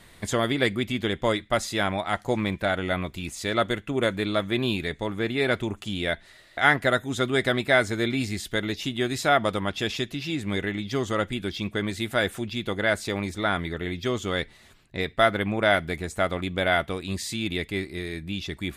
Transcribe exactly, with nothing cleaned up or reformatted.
Insomma, vi leggo i titoli e poi passiamo a commentare la notizia. L'apertura dell'Avvenire, polveriera Turchia. Ankara accusa due kamikaze dell'ISIS per l'eccidio di sabato, ma c'è scetticismo. Il religioso rapito cinque mesi fa è fuggito grazie a un islamico. Il religioso è, è padre Murad, che è stato liberato in Siria, che eh, dice qui